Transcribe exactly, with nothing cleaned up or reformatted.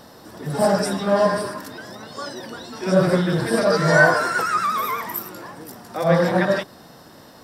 effectivement, c'est un film très intéressant avec un quatrième.